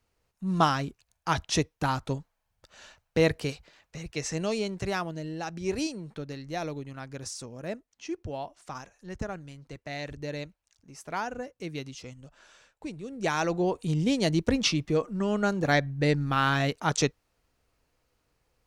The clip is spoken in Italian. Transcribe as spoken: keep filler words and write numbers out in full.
mai accettato. Perché? Perché se noi entriamo nel labirinto del dialogo di un aggressore, ci può far letteralmente perdere, distrarre e via dicendo. Quindi un dialogo in linea di principio non andrebbe mai accettato.